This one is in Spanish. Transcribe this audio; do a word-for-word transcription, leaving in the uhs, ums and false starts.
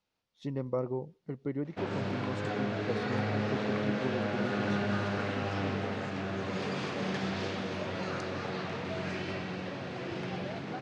Sin embargo, el periódico continuó su publicación ante su equipo de inteligencia.